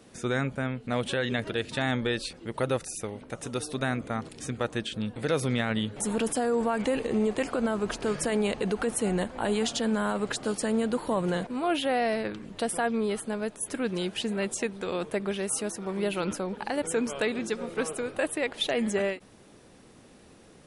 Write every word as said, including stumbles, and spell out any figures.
studentem na uczelni, na której chciałem być. Wykładowcy są tacy do studenta, sympatyczni, wyrozumiali. Zwracają uwagę nie tylko na wykształcenie edukacyjne, a jeszcze na wykształcenie duchowne. Może czasami jest nawet trudniej przyznać się do tego, że jest się osobą wierzącą, ale są tutaj ludzie po prostu tacy jak wszędzie.